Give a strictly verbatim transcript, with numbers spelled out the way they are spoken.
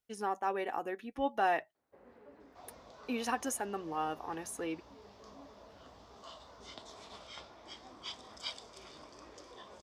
she's not that way to other people, but you just have to send them love, honestly.